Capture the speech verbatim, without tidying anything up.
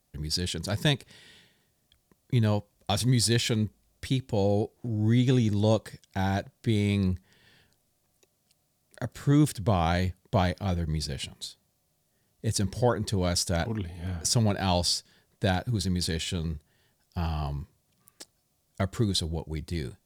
musicians. I think, you know, as a musician, people really look at being approved by by other musicians. It's important to us that totally, yeah. someone else that who's a musician um, approves of what we do.